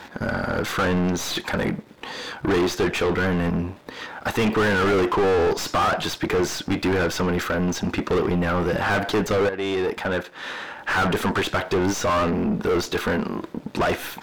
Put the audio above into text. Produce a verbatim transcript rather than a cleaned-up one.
uh, friends kind of raise their children, and I think we're in a really cool spot just because we do have so many friends and people that we know that have kids already, that kind of have different perspectives on those different life